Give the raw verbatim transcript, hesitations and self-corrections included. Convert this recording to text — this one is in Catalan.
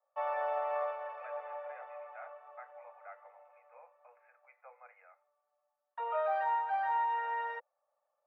L'Electromobilitat va col·laborar com a monitor al circuit d'Almeria.